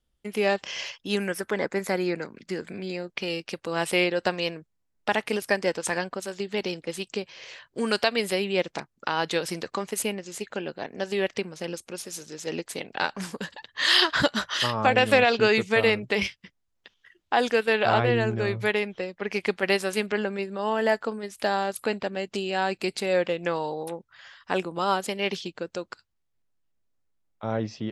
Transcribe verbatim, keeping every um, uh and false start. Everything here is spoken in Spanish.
identidad y uno se pone a pensar y uno, Dios mío, ¿qué, qué puedo hacer? O también para que los candidatos hagan cosas diferentes y que uno también se divierta. Ah, yo siento confesiones de psicóloga, nos divertimos en los procesos de selección ah, Ay, para hacer no, algo sí, total. diferente. Algo hacer, hacer Ay, algo no. diferente, porque qué pereza, siempre lo mismo. Hola, ¿cómo estás? Cuéntame de ti, ay, qué chévere, no, algo más enérgico toca. Ay, sí.